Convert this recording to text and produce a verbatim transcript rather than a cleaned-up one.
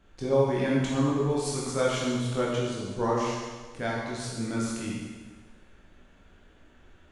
till the interminable succession stretches of brush, cactus, and mesquite.